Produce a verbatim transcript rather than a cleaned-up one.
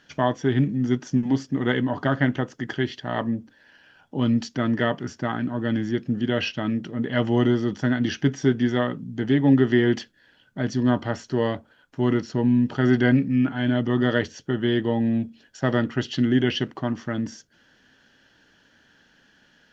Schwarze hinten sitzen mussten oder eben auch gar keinen Platz gekriegt haben. Und dann gab es da einen organisierten Widerstand und er wurde sozusagen an die Spitze dieser Bewegung gewählt als junger Pastor, wurde zum Präsidenten einer Bürgerrechtsbewegung, Southern Christian Leadership Conference.